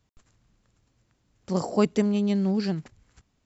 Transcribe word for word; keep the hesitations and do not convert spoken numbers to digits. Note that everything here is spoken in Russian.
плохой ты мне не нужен